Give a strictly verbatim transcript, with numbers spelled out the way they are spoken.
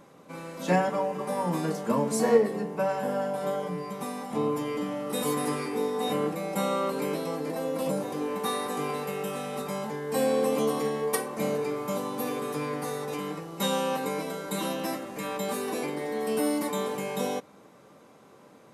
Shine on the one that's gonna say goodbye.